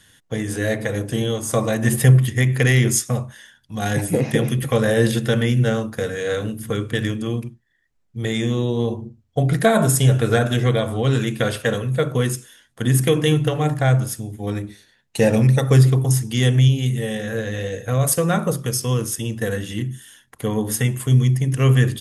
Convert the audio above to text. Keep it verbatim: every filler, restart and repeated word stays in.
Pois é, cara, eu tenho saudade desse tempo de recreio só. Mas no tempo de colégio também não, cara. É um, foi um período meio complicado, assim, apesar de eu jogar vôlei ali, que eu acho que era a única coisa. Por isso que eu tenho tão marcado, assim, o vôlei, que era a única coisa que eu conseguia me eh, relacionar com as pessoas, assim, interagir, porque eu sempre fui muito introvertido.